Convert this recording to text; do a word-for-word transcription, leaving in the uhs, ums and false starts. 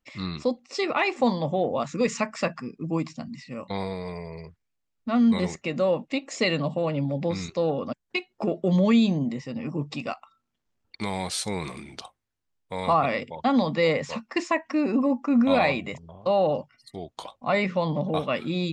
うん、そっち iPhone の方はすごいサクサク動いてたんですよ。なんですけど、ピクセルの方に戻すと、うん、結構重いんですよね、動きが。ああ、そうなんだ。はい。なので、サクサク動く具合ですと、そうか。iPhone の方がいい